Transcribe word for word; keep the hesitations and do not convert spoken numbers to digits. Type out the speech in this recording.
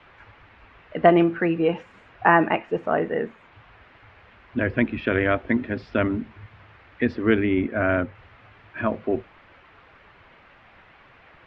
than in previous um, exercises. No, thank you, Shelley. I think it's um, it's a really uh, helpful